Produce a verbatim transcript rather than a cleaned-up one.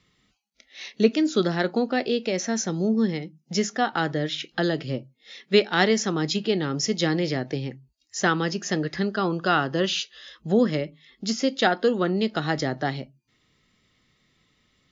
लेकिन सुधारकों का एक ऐसा समूह है जिसका आदर्श अलग है। वे आर्य समाजी के नाम से जाने जाते हैं। सामाजिक संगठन का उनका आदर्श वो है जिसे चातुर्वण्य कहा जाता है।